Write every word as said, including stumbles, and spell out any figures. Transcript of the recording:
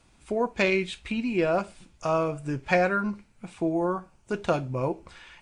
four page P D F of the pattern for the tugboat.